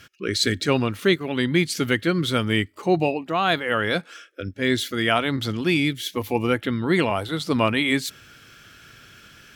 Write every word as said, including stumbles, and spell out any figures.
Police say Tillman frequently meets the victims in the Cobalt Drive area, then pays for the items and leaves before the victim realizes the money is